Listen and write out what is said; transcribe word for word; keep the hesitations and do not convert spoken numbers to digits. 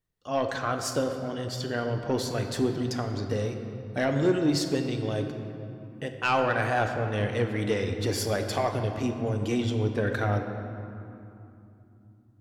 all kind of stuff on Instagram. I'm posting like two or three times a day. Like I'm literally spending like an hour and a half on there every day, just like talking to people, engaging with their content.